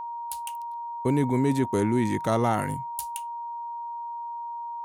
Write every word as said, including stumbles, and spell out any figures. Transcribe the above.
onígun méjì pẹ̀lú ìyíká láàrin.